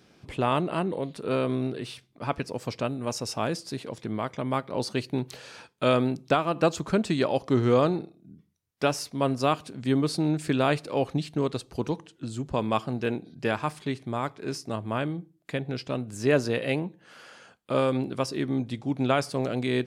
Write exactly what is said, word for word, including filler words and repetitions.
Plan an und ähm, ich habe jetzt auch verstanden, was das heißt, sich auf dem Maklermarkt ausrichten. Ähm, daran, dazu könnte ja auch gehören, dass man sagt, wir müssen vielleicht auch nicht nur das Produkt super machen, denn der Haftpflichtmarkt ist nach meinem Kenntnisstand sehr, sehr eng, ähm, was eben die guten Leistungen angeht,